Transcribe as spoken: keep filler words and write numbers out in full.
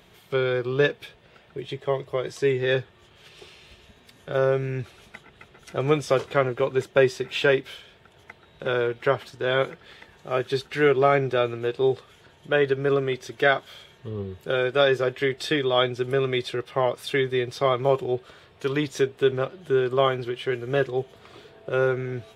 the lip, which you can't quite see here. Um, and once I'd kind of got this basic shape uh, drafted out, I just drew a line down the middle, made a millimetre gap. Mm. Uh, that is, I drew two lines a millimetre apart through the entire model, deleted the the lines which are in the middle, um,